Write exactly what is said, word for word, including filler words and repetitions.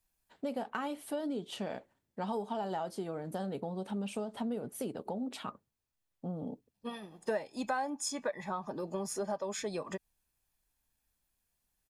那个 iFurniture， 然后我后来了解有人在那里工作，他们说他们有自己的工厂。嗯嗯，对，一般基本上很多公司它都是有这